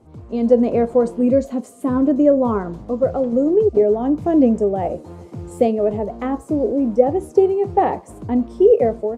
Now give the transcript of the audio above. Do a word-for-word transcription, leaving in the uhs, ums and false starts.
And in the Air Force, leaders have sounded the alarm over a looming year-long funding delay, saying it would have absolutely devastating effects on key Air Force